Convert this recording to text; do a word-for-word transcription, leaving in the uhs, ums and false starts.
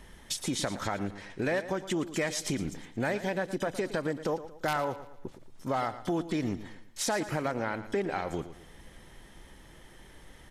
ที่สำคัญและก็จูดแก๊สทิมในขณะที่ประเทศตะวันตกกล่าวว่าปูตินใช้พลังงานเป็นอาวุธ